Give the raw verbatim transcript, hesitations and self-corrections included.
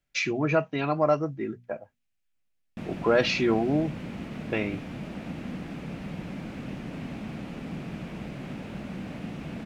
um já tem a namorada dele, cara. O Crash um tem.